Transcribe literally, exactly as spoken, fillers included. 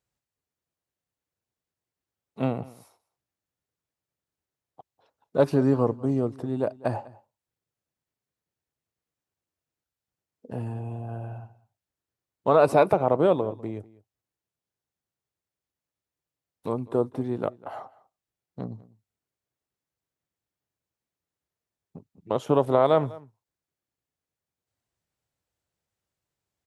إمم. الأكلة دي غربية قُلت لي لأ. آآ هو أنا سألتك عربية والّا غربية؟ وأنت قُلت لي لأ. إمم. مشهورة في العالم؟